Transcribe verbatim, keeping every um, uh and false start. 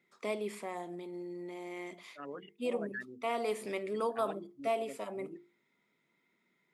مختلفة، من آه، أنا باقول لِك تفكير آه، يعني مختلف، من لُغة حوالي مختلفة، من